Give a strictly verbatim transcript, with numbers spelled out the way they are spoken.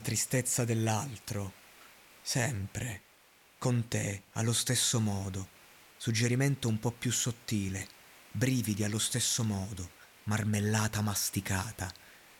tristezza dell'altro, sempre, con te, allo stesso modo, suggerimento un po' più sottile, brividi allo stesso modo, marmellata masticata,